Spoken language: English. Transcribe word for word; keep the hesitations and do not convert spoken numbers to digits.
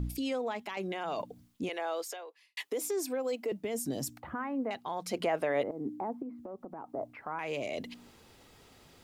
feel like I know, you know, so this is really good business, tying that all together. And as you spoke about that triad,